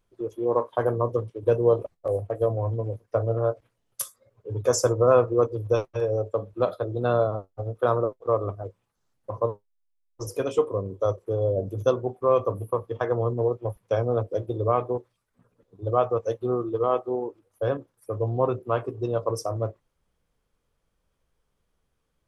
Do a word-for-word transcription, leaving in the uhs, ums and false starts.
يبقى في وراك حاجة النهاردة في الجدول أو حاجة مهمة المفروض تعملها، الكسل بقى بيودي في ده. طب لا خلينا ممكن أعملها بكرة ولا حاجة، فخلاص كده شكرا أنت أجلتها لبكرة. طب بكرة في حاجة مهمة برضه المفروض تعملها، هتأجل اللي بعده، اللي بعده هتأجله اللي بعده، فاهم؟ فدمرت معاك الدنيا خالص عامة.